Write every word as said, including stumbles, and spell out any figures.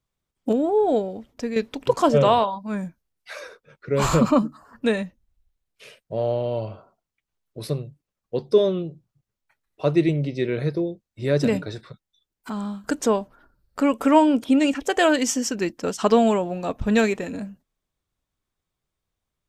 오, 되게 네. 똑똑하시다. 네. 그러면 네. 어, 우선 어떤 바디링귀지를 해도 이해하지 네. 않을까 싶어요. 아, 그쵸. 그, 그런 기능이 탑재되어 있을 수도 있죠. 자동으로 뭔가 번역이 되는.